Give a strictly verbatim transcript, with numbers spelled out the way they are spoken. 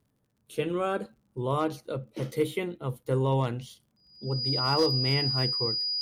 Kinrad lodged a petition of deloyance with the Isle of Man High Court.